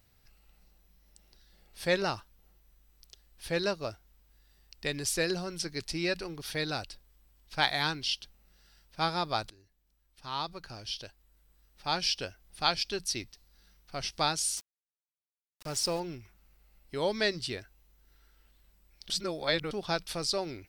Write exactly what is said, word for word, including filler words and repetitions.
Feller, fellere, denn es Sellhonse getiert und gefellert, verernst, Farawaddel, Farbekaste, Faste, Fastezit, Verspaß, Fasong, Jo Männche, Sno Euro hat Fasong.